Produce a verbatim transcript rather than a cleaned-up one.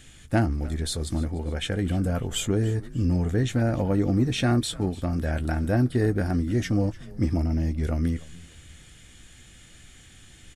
دم مدیر سازمان حقوق بشر ایران در اسلو نروژ و آقای امید شمس حقوقدان در لندن که به همگی شما میهمانان گرامی